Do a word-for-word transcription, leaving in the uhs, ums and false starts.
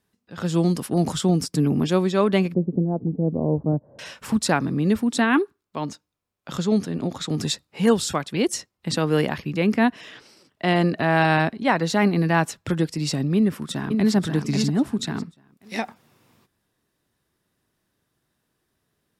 gezond of ongezond te noemen. Sowieso denk ik dat je het inderdaad moet hebben over voedzaam en minder voedzaam. Want gezond en ongezond is heel zwart-wit. En zo wil je eigenlijk niet denken. En uh, ja, er zijn inderdaad producten die zijn minder voedzaam. Minder en er zijn producten die zijn heel voedzaam. Ja.